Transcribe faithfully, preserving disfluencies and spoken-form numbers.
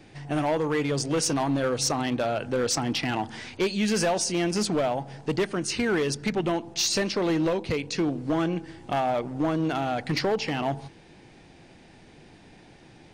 and then all the radios listen on their assigned, uh, their assigned channel. It uses L C Ns as well. The difference here is people don't centrally locate to one, uh, one uh, control channel.